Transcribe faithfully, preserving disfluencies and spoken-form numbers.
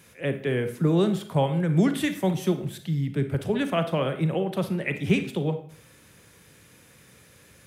at øh, flådens kommende multifunktionsskibe, patruljefartøjer, en ordre sådan af de helt store.